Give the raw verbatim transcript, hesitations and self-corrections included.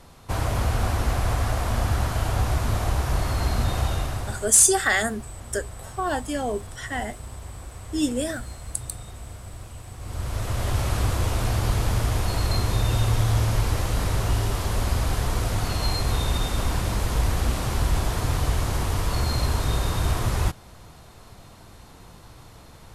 和西海岸的跨调派力量。